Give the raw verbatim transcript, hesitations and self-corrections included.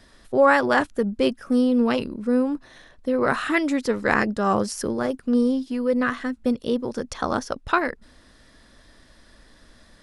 Before I left the big, clean, white room, there were hundreds of rag dolls, so like me, you would not have been able to tell us apart.